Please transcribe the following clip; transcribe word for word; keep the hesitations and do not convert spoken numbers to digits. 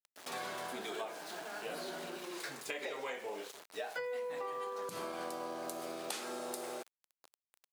We do it. Yes. Take okay. it away, boys. Yeah.